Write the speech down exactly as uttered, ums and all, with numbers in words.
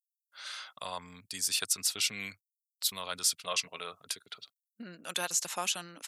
ähm, die sich jetzt inzwischen zu einer rein disziplinarischen Rolle entwickelt hat. Und du hattest davor schon